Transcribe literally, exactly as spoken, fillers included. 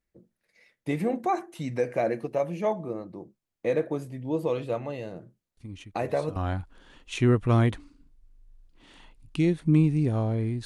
Teve uma partida, cara, que eu tava jogando. Era coisa de duas horas da manhã. Think she Aí called tava. Sire. She replied, "Give me the eyes."